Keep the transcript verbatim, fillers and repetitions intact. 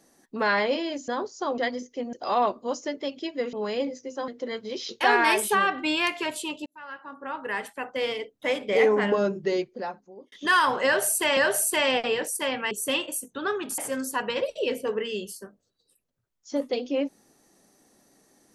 Mas não são. Já disse que, ó, você tem que ver com eles que são letras de Eu nem estágio. sabia que eu tinha que falar com a Prograde para ter, ter ideia, Eu cara. mandei pra você. Não, eu sei, eu sei, eu sei, mas sem, se tu não me dissesse, eu não saberia sobre isso. Você tem que